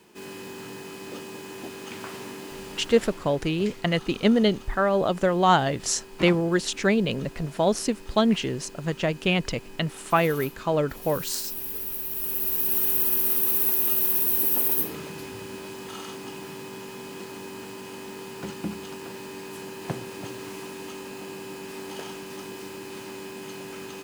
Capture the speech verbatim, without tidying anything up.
difficulty, and at the imminent peril of their lives, they were restraining the convulsive plunges of a gigantic and fiery-colored horse.